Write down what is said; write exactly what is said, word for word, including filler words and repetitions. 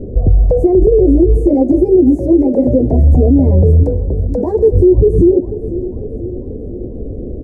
Samedi neuf août, c'est la deuxième édition de la Garden Party M R S. Barbecue, piscine.